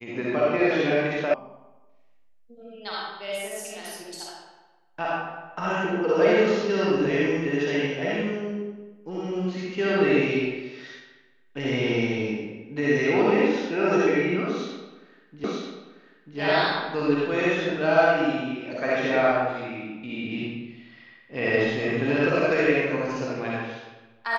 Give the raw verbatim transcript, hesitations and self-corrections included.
¿Del Parque Nacional que está? No, de ese sí no he escuchado. Ah, ahora que me acuerdo, hay dos sitios donde también me interesa ir. Hay un, un sitio de, eh, de leones, creo, de felinos, ya, ¿Ya? donde puedes entrar y acariciarlos y, y, y, este, tener contacto directo con estos animales.